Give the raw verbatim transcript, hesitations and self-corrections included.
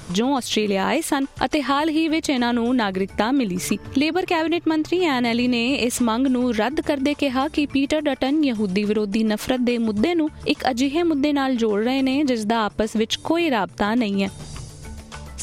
ਜੋ ਆਸਟ੍ਰੇਲੀਆ ਆਏ ਸਨ ਅਤੇ ਹਾਲ ਹੀ ਵਿੱਚ ਇਹਨਾਂ ਨੂੰ ਨਾਗਰਿਕਤਾ ਮਿਲੀ ਸੀ। ਲੇਬਰ ਕੈਬਨਿਟ ਮੰਤਰੀ ਐਨ ਐਲੀ ਨੇ ਇਸ ਮੰਗ ਨੂੰ ਰੱਦ ਕਰਦੇ ਕਿਹਾ ਕਿ ਪੀਟਰ ਡਟਨ ਯਹੂਦੀ ਵਿਰੋਧੀ ਨਫ਼ਰਤ ਦੇ ਮੁੱਦੇ ਨੂੰ ਇੱਕ ਅਜਿਹੇ ਮੁੱਦੇ ਨਾਲ ਜੋੜ ਰਹੇ ਨੇ ਜਿਸ ਦਾ ਆਪਸ ਵਿੱਚ ਕੋਈ ਰਾਬਤਾ ਨਹੀਂ ਹੈ।